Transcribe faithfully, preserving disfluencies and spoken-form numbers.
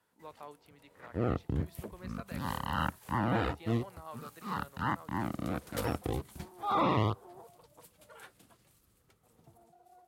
lotar o time de craque. A gente viu isso no começo da década. Tinha Ronaldo, Adriano, Ronaldinho, Kaká.